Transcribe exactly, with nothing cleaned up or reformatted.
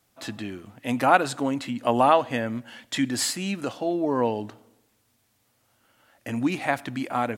to do. And God is going to allow him to deceive the whole world. And we have to be out of